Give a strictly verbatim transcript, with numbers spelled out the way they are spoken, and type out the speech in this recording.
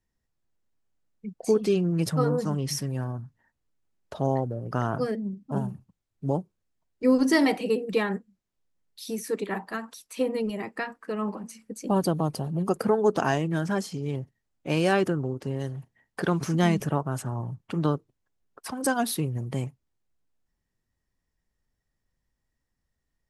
그치. 코딩의 그거는, 전문성이 있으면 더 뭔가, 그건, 어, 어, 뭐? 요즘에 되게 유리한 기술이랄까? 기- 재능이랄까? 그런 거지, 그치? 맞아, 맞아. 뭔가 그런 것도 알면 사실 에이아이든 뭐든 그런 분야에 음. 들어가서 좀 더 성장할 수 있는데,